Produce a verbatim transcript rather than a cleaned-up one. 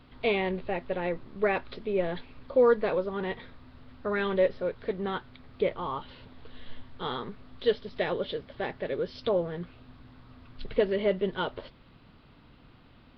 and the fact that I wrapped the uh, cord that was on it around it so it could not get off, um, just establishes the fact that it was stolen, because it had been up